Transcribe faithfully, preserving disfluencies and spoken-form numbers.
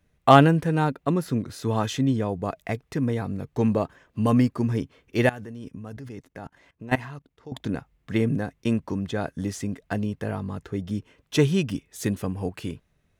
ꯑꯅꯟꯊ ꯅꯥꯒ ꯑꯃꯁꯨꯡ ꯁꯨꯍꯥꯁꯤꯅꯤ ꯌꯥꯎꯕ ꯑꯦꯛꯇꯔ ꯃꯌꯥꯝꯅ ꯀꯨꯝꯕ ꯃꯃꯤ ꯀꯨꯝꯍꯩ ꯏꯔꯥꯗꯅꯤ ꯃꯗꯨꯚꯦꯗꯇ ꯉꯥꯏꯍꯥꯛ ꯊꯣꯛꯇꯨꯅ ꯄ꯭ꯔꯦꯝꯅ ꯏꯪ ꯀꯨꯝꯖꯥ ꯂꯤꯁꯤꯡ ꯑꯅꯤ ꯇꯔꯥꯃꯥꯊꯣꯏꯒꯤ ꯆꯍꯤꯒꯤ ꯁꯤꯟꯐꯝ ꯍꯧꯈꯤ꯫